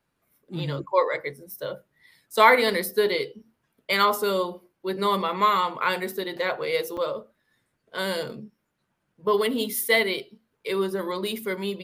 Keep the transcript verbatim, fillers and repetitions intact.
you mm-hmm. know, court records and stuff. So I already understood it. And also with knowing my mom, I understood it that way as well. Um, but when he said it, it was a relief for me